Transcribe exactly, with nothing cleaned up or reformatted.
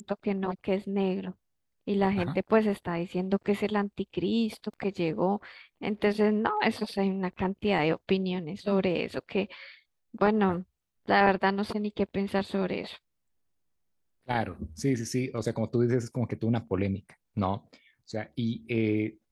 que no, que es negro. Y la Ajá. gente pues está diciendo que es el anticristo que llegó. Entonces, no, eso sí, hay una cantidad de opiniones sobre eso que, bueno, la verdad no sé ni qué pensar sobre eso. Claro, sí, sí, sí. O sea, como tú dices, es como que tuvo una polémica, ¿no? O sea, y eh,